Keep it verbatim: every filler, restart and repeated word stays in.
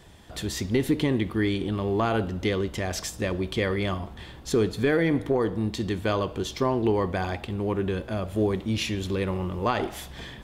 to a significant degree in a lot of the daily tasks that we carry on. So it's very important to develop a strong lower back in order to avoid issues later on in life.